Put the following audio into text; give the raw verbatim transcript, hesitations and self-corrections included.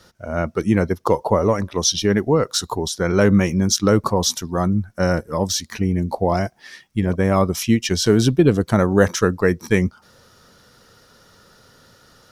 Uh, but, you know, they've got quite a lot in Gloucestershire, and it works, of course. They're low maintenance, low cost to run, uh, obviously clean and quiet. You know, they are the future. So it was a bit of a kind of retrograde thing.